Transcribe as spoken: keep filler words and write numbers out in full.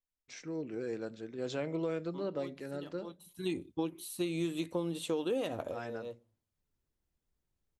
Güçlü oluyor, eğlenceli. Ya jungle oynadığımda da Onun ben ultisini, genelde ultisini, ultisi yüz yık olunca şey oluyor ya. aynen. E,